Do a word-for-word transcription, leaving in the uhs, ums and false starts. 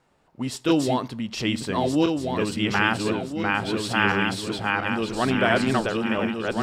We still want to be chasing. We still want those massive, massive series, just having those running backs, you know, really, you know,